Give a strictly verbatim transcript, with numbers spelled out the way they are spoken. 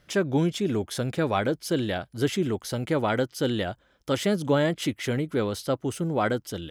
च्या गोंयची लोकसंख्या वाडत चल्ल्या जशी लोकसंख्या वाडत चल्ल्या, तशेंच गोंयांत शिक्षणीक वेवस्था पसून वाडत चल्ल्या.